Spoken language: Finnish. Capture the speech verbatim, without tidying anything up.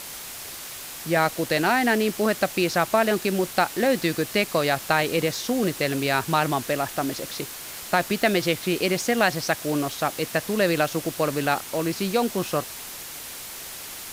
Ja kuten aina, niin puhetta piisaa paljonkin, mutta löytyykö tekoja tai edes suunnitelmia maailman pelastamiseksi? Tai pitämiseksi edes sellaisessa kunnossa, että tulevilla sukupolvilla olisi jonkun sortin